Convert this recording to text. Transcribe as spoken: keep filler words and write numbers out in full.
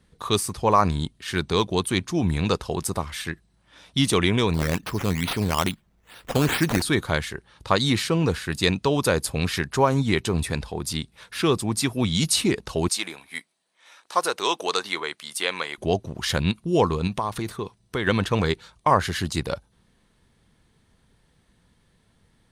科斯托拉尼是德国最著名的投资大师。一九零六年出生于匈牙利，从十几岁开始，他一生的时间都在从事专业证券投机，涉足几乎一切投机领域。他在德国的地位比肩美国股神沃伦·巴菲特，被人们称为二十世纪的